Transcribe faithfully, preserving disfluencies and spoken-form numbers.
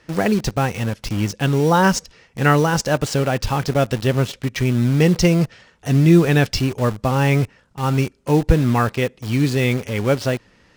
ready to buy N F Ts. And last, in our last episode, I talked about the difference between minting a new N F T or buying on the open market using a website.